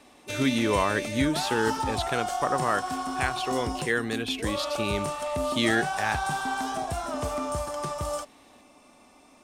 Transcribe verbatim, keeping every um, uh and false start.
who you are. You serve as kind of part of our pastoral and care ministries team here at